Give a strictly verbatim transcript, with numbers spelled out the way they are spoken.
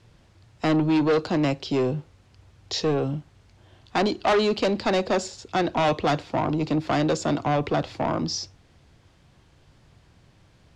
and we will connect you to, and or you can connect us on all platforms. You can find us on all platforms.